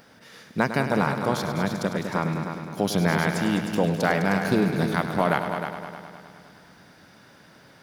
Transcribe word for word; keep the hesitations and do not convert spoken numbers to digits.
นักการตลาดก็สามารถที่จะไปทำโฆษณาที่ตรงใจมากขึ้นนะครับ product